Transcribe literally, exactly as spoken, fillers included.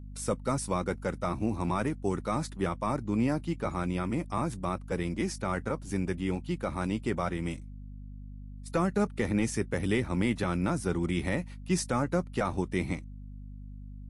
सबका स्वागत करता हूं हमारे पॉडकास्ट व्यापार दुनिया की कहानियां में। आज बात करेंगे स्टार्टअप जिंदगियों की कहानी के बारे में। स्टार्टअप कहने से पहले हमें जानना जरूरी है कि स्टार्टअप क्या होते हैं।